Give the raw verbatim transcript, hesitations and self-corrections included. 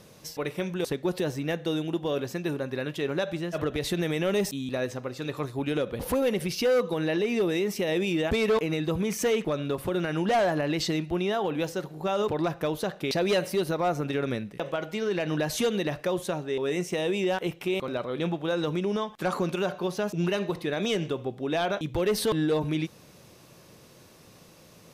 Por ejemplo, secuestro y asesinato de un grupo de adolescentes durante la noche de los lápices, apropiación de menores y la desaparición de Jorge Julio López. Fue beneficiado con la ley de obediencia debida, pero en el dos mil seis, cuando fueron anuladas las leyes de impunidad, volvió a ser juzgado por las causas que ya habían sido cerradas anteriormente. A partir de la anulación de las causas de obediencia debida es que con la rebelión popular del dos mil uno trajo, entre otras cosas, un gran cuestionamiento popular, y por eso los militares